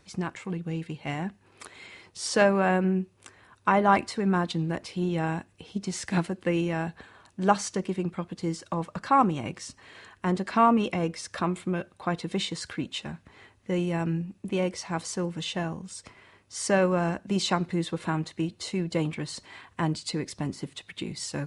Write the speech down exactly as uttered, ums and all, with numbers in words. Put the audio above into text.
his naturally wavy hair. So um, I like to imagine that he uh, he discovered the uh, luster-giving properties of akami eggs, and akami eggs come from a, quite a vicious creature. The um, the eggs have silver shells, so uh, these shampoos were found to be too dangerous and too expensive to produce. So